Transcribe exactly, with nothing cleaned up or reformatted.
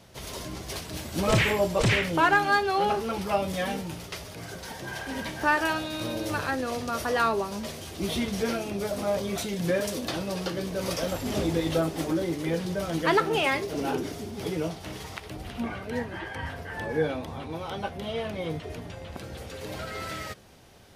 Mga throwback yun. Parang ano? Anak ng brown yan. Parang maano, makalawang. Yung silver, ng, yung silver, ano, maganda mag-anak niya. Iba-iba ang kulay. Meron daw. Anak niya yan? Ayun o. Oh, ayun. Ayun, mga anak niya yan eh.